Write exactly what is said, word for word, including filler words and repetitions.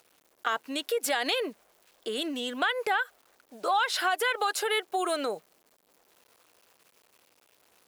আপনি কি জানেন এই নির্মাণটা দশ হাজার বছরের পুরনো?